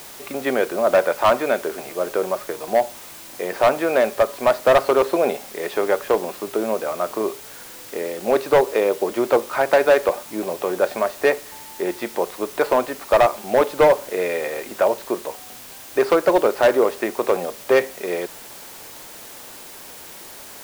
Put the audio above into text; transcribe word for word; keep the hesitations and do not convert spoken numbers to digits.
平均寿命というのが大体さんじゅうねんというふうに言われておりますけれども、さんじゅうねん経ちましたらそれをすぐに焼却処分するというのではなく、もう一度住宅解体材というのを取り出しましてチップを作って、そのチップからもう一度板を作ると。でそういったことで再利用していくことによって